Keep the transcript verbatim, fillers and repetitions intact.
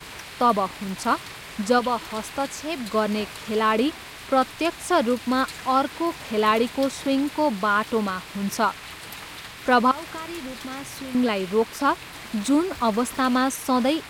तब हुन्छ जब हस्तक्षेप गर्ने खेलाडी प्रत्यक्ष रूपमा अर्को खेलाडीको स्विङको बाटोमा हुन्छ, प्रभावकारी रूपमा स्विङलाई रोक्छ, जुन अवस्थामा सधैँ